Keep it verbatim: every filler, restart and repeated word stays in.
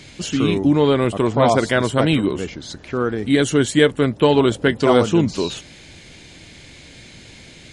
Sí, uno de nuestros más cercanos amigos. Y eso es cierto en todo el espectro de asuntos.